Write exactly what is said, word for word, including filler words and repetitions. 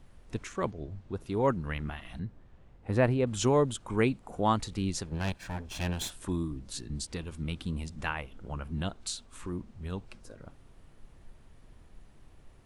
The trouble with the ordinary man is that he absorbs great quantities of nitrogenous foods instead of making his diet one of nuts, fruit, milk, et cetera.